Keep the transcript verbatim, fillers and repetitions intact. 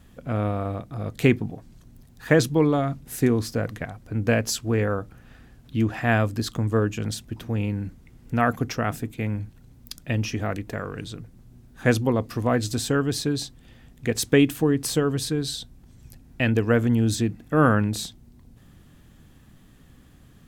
uh, uh, capable. Hezbollah fills that gap, and that's where you have this convergence between narco-trafficking and jihadi terrorism. Hezbollah provides the services, gets paid for its services, and the revenues it earns